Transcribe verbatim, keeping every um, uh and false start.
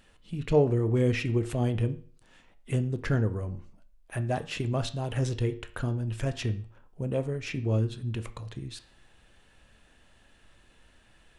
He told her where she would find him, in the Turner room, and that she must not hesitate to come and fetch him whenever she was in difficulties.